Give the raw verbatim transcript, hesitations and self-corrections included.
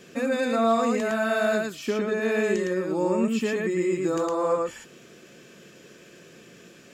ولایت شده غنچه بیدار